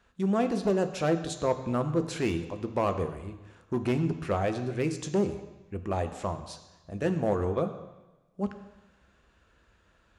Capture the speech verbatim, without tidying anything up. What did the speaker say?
You might as well have tried to stop number three of the Barberry, who gained the prize in the race today, replied Franz. And then, moreover, what